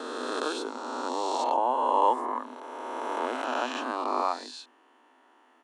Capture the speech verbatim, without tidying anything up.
person, person, rationalize.